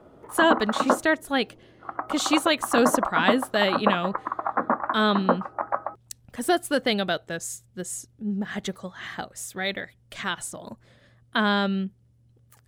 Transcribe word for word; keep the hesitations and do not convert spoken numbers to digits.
up and she starts like, because she's like so surprised that, you know, um, because that's the thing about this this magical house, right, or castle. Um,